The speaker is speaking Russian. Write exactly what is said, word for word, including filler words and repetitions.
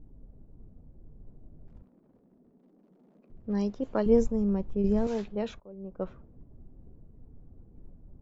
найти полезные материалы для школьников